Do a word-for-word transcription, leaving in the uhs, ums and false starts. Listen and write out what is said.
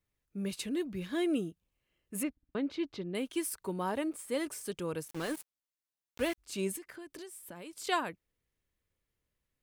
مےٚ چھنہٕ بیہانٕے ز تمن چھ چنئی کس کمارن سلکس سٹورس منٛز پرٛیتھ چیزٕ خٲطرٕ سایز چارٹ۔